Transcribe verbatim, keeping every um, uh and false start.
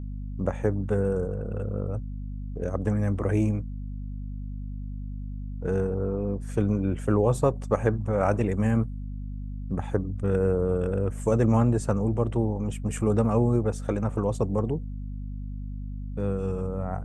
بحب آه، عبد المنعم إبراهيم. آه، في ال- في الوسط بحب عادل إمام. بحب آه، فؤاد المهندس، هنقول برضو مش مش في القدام قوي، بس خلينا في الوسط برضو. آه،